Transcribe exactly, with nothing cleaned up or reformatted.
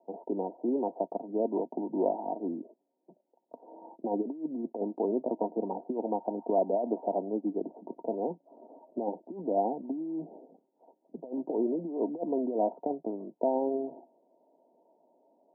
estimasi masa kerja dua puluh dua hari. Nah, jadi di Tempo ini terkonfirmasi uang makan itu ada, besarannya juga disebutkan ya. Nah, juga di Tempo ini juga menjelaskan tentang